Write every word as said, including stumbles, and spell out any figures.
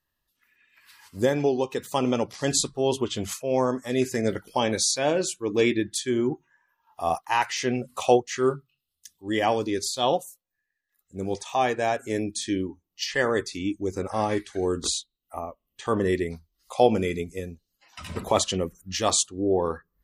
Then we'll look at fundamental principles which inform anything that Aquinas says related to uh, action, culture, reality itself. And then we'll tie that into charity with an eye towards uh, terminating, culminating in the question of just war